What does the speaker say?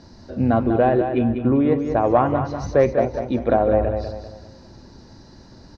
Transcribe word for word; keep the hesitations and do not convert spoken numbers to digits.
Natural incluye sabanas secas y praderas.